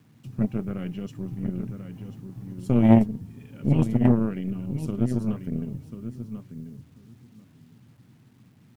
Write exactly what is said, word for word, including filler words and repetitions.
printer that I just reviewed. That I just reviewed. So you, most of you already know. So this is nothing new. So this is nothing new.